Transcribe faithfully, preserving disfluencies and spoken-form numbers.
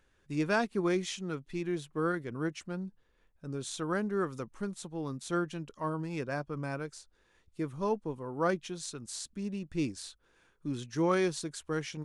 The evacuation of Petersburg and Richmond and the surrender of the principal insurgent army at Appomattox give hope of a righteous and speedy peace, whose joyous expression